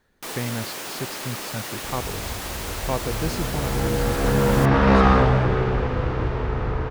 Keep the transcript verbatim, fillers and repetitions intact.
famous sixteenth century Kabbalists, thought that this is one of the reasons